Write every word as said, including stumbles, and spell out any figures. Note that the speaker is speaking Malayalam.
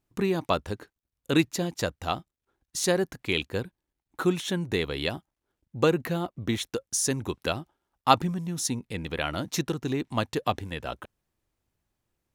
പ്രിയ പഥക്, റിച്ച ചദ്ദ, ശരത് കേൽക്കർ, ഗുൽഷൻ ദേവയ്യ, ബർഖ ബിഷ്ത് സെൻഗുപ്ത, അഭിമന്യു സിംഗ് എന്നിവരാണ് ചിത്രത്തിലെ മറ്റ് അഭിനേതാക്കൾ.